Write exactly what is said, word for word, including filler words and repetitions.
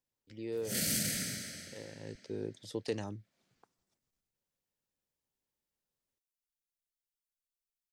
milieu euh, de, de Tottenham.